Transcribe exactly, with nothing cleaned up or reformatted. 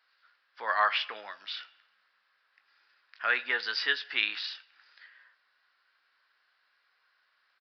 for our storms. How he gives us his peace